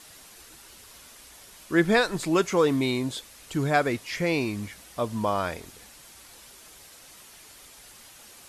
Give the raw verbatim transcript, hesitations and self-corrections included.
Repentance literally means to have a change of mind.